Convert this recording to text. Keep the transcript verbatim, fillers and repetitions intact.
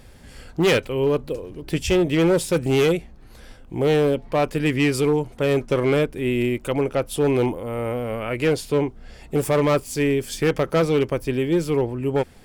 Нет, вот в течение девяноста дней мы по телевизору, по интернету и коммуникационным э, агентствам информации все показывали по телевизору в любом